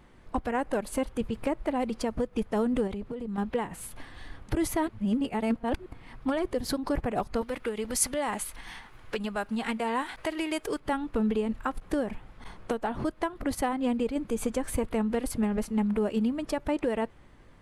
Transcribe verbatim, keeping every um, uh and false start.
Operator sertifikat telah dicabut di tahun dua ribu lima belas. Perusahaan ini diarempel mulai tersungkur pada Oktober dua ribu sebelas. Penyebabnya adalah terlilit utang pembelian Aftur. Total hutang perusahaan yang dirintis sejak September seribu sembilan ratus enam puluh dua ini mencapai dua ratus